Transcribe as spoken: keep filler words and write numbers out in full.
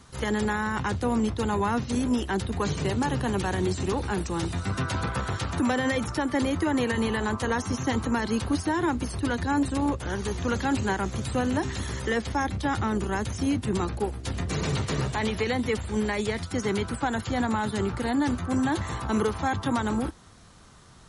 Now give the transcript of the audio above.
Tianana atao amin'ny taona ho avy ny antoko H V M araka nambaran'izy ireo androany. Tombanana iditra an-tanety eo anelanelana Antalasy Sainte Marie kosa rahampitso tolakanjo tolakanjo na rahampitsoalina le faritra Andro Ratsy du Mako. Any ivelany dia vonina hiatrika izay mety ho fanafiana mahazo any Ukraine ny mponina amin'ireo faritra manamora